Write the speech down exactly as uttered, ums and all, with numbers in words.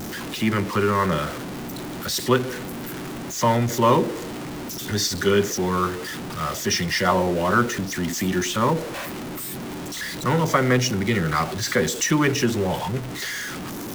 You can even put it on a, a split foam float. This is good for uh, fishing shallow water, two, three feet or so. I don't know if I mentioned in the beginning or not, but this guy is two inches long.